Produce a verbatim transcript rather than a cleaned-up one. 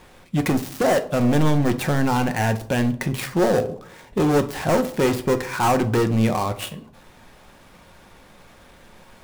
You can set a minimum return on ad spend control. It will tell Facebook how to bid in the auction.